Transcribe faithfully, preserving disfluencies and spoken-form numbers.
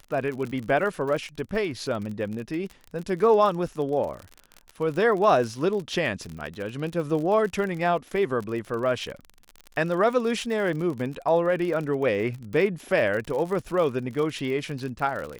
that it would be better for Russia to pay some indemnity than to go on with the war, for there was little chance, in my judgment, of the war turning out favorably for Russia, and the revolutionary movement already underway bade fair to overthrow the negotiations entirely.